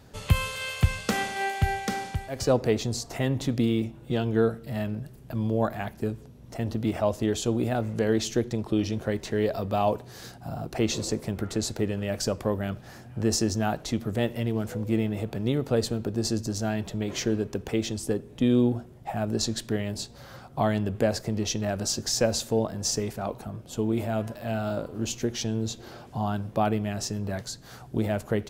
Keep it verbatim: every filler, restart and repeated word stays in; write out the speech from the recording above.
X L patients tend to be younger and more active, tend to be healthier, so we have very strict inclusion criteria about uh, patients that can participate in the X L program. This is not to prevent anyone from getting a hip and knee replacement, but this is designed to make sure that the patients that do have this experience are in the best condition to have a successful and safe outcome. So we have uh, restrictions on body mass index. We have criteria